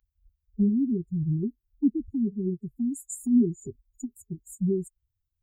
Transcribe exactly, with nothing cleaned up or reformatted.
In Naval Academy, he prepared one of the first senior ship textbooks used